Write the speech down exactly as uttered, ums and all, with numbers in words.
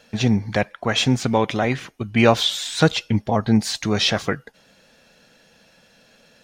Imagine that questions about life would be of such importance to a shepherd.